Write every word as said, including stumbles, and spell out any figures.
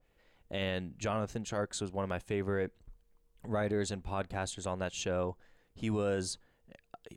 And Jonathan Tjarks was one of my favorite writers and podcasters on that show. He was